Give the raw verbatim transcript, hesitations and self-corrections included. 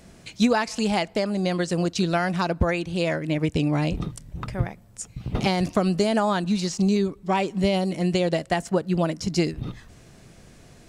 You actually had family members in which you learned how to braid hair and everything, right? Correct. And from then on, you just knew right then and there that that's what you wanted to do.